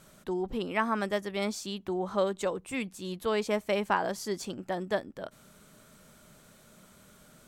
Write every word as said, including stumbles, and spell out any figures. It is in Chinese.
毒品，让他们在这边吸毒、喝酒、聚集、做一些非法的事情等等的。